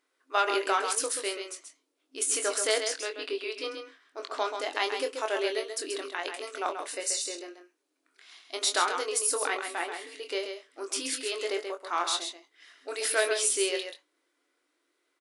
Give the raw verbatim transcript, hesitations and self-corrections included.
war ihr gar nicht so fremd, ist sie doch selbst gläubige Jüdin und konnte einige Parallelen zu ihrem eigenen Glauben feststellen. Entstanden ist so eine feinfühlige und tiefgehende Reportage und ich freue mich sehr,